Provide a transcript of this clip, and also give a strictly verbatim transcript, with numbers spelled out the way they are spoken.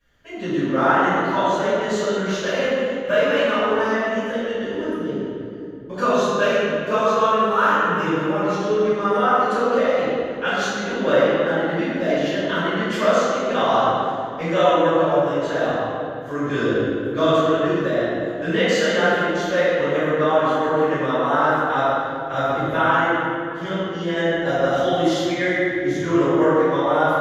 and to do right, and because they misunderstand, they may not want to have anything to do with me. Because they, God's not enlightened them to what He's doing in my life. It's okay. I just need to wait. I need to be patient. I need to trust in God. And God will work all things out for good. God's going to do that. The next thing I can expect whenever God is working in my life, I've, I've invited Him in. Uh, the Holy Spirit is doing a work in my life.